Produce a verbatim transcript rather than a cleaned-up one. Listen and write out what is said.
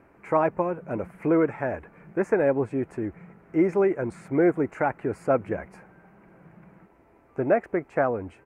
tripod and a fluid head. This enables you to easily and smoothly track your subject. The next big challenge